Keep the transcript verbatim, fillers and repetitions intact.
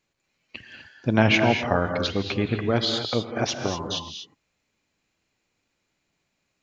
The national park is located west of Esperance.